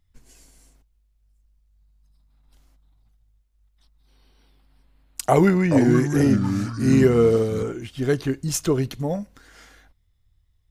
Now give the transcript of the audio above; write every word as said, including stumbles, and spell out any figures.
Ah oui, oui, Ah oui, oui, et, et- oui, et, oui, oui. euh, je dirais que historiquement,